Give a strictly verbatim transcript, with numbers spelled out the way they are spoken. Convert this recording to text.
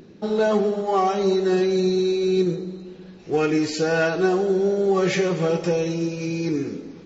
له عينين ولسانا وشفتين